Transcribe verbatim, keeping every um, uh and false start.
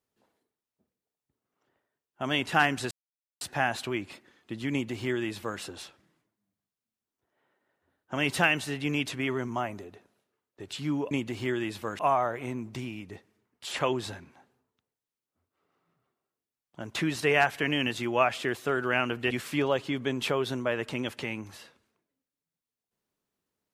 How many times this past week did you need to hear these verses? How many times did you need to be reminded that you need to hear these verses? Are indeed chosen. On Tuesday afternoon, as you watched your third round of dinner, you feel like you've been chosen by the King of Kings.